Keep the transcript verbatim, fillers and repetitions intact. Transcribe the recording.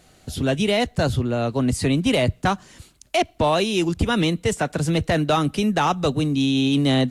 sulla diretta, sulla connessione in diretta, e poi ultimamente sta trasmettendo anche in D A B, quindi in